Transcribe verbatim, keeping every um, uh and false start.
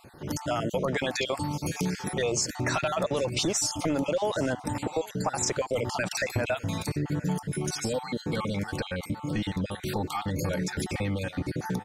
Um, what we're going to do is cut out a little piece from the middle and then pull the plastic over to kind of tighten it up. While we were building the, the full bonding collective came in